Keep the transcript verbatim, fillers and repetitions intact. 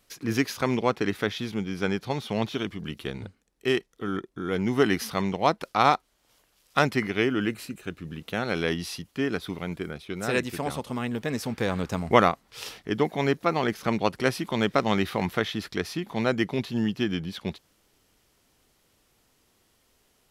les extrêmes droites et les fascismes des années trente sont anti-républicaines. Et le, la nouvelle extrême droite a intégré le lexique républicain, la laïcité, la souveraineté nationale. C'est la différence et cetera entre Marine Le Pen et son père, notamment. Voilà. Et donc, on n'est pas dans l'extrême droite classique, on n'est pas dans les formes fascistes classiques, on a des continuités et des discontinuités.